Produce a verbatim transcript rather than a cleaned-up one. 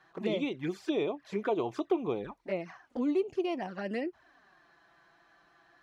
근데 네. 이게 뉴스예요? 지금까지 없었던 거예요? 네. 올림픽에 나가는